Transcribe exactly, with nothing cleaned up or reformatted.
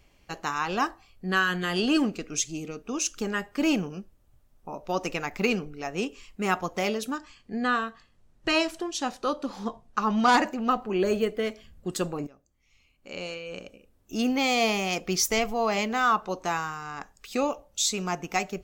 τα άλλα να αναλύουν και τους γύρω τους και να κρίνουν, οπότε και να κρίνουν δηλαδή, με αποτέλεσμα να πέφτουν σε αυτό το αμάρτημα που λέγεται κουτσομπολιό. Ε, είναι, πιστεύω, ένα από τα πιο σημαντικά και